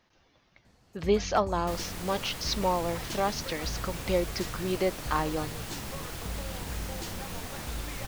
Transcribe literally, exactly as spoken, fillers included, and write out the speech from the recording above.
This allows much smaller thrusters compared to gridded ion.